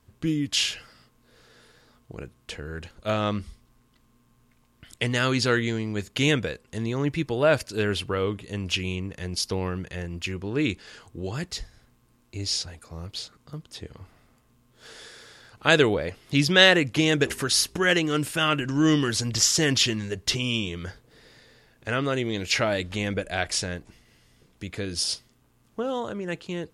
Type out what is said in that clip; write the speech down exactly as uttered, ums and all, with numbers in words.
Beach. What a turd. Um, and now he's arguing with Gambit. And the only people left, there's Rogue and Jean and Storm and Jubilee. What is Cyclops up to? Either way, he's mad at Gambit for spreading unfounded rumors and dissension in the team. And I'm not even going to try a Gambit accent because, well, I mean, I can't